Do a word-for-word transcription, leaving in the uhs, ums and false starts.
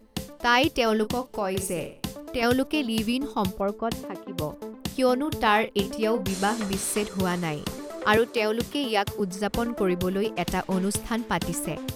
তাই তেওঁলোকক কয় যে তেওঁলোকে লিভ ইন সম্পৰ্কত থাকিব কিয়নো তাৰ এতিয়াও বিবাহ বিচ্ছেদ হোৱা নাই আৰু তেওঁলোকে ইয়াক উদযাপন কৰিবলৈ এটা অনুষ্ঠান পাতিছে।